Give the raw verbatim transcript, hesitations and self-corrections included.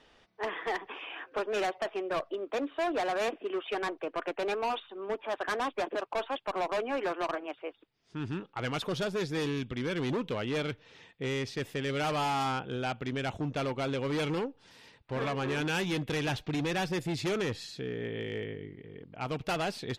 Pues mira, está siendo intenso y a la vez ilusionante, porque tenemos muchas ganas de hacer cosas por Logroño y los logroñeses. Uh-huh. Además, cosas desde el primer minuto. Ayer eh, se celebraba la primera Junta Local de Gobierno por uh-huh. la mañana, y entre las primeras decisiones eh, adoptadas